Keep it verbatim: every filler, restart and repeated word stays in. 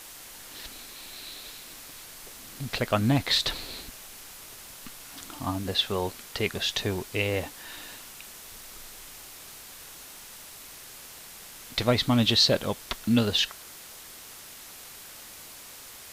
And click on next, and this will take us to a device manager setup, another